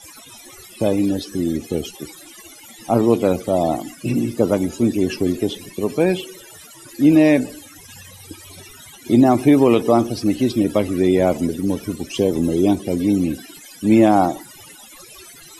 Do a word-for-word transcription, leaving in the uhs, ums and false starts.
θα είναι στη θέση τους. Αργότερα θα καταργηθούν και οι σχολικές επιτροπές. Είναι, είναι αμφίβολο το αν θα συνεχίσει να υπάρχει ΔΕΙΑΡ με τη μορφή που ξέρουμε ή αν θα γίνει μια